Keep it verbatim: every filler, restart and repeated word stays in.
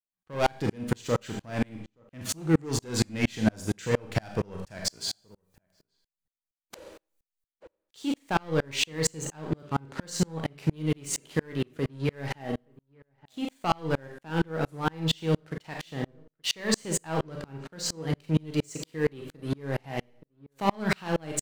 proactive infrastructure planning, and Pflugerville's designation as the trail capital of Texas. Keith Fowler shares his outlook on personal and community security for the year ahead. Keith Fowler, founder of Lion Shield Protection, shares his outlook on personal and community security for the year ahead. Fowler highlights